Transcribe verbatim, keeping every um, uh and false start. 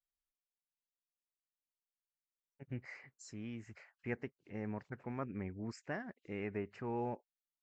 Sí, sí. Fíjate, eh, Mortal Kombat me gusta. Eh, de hecho,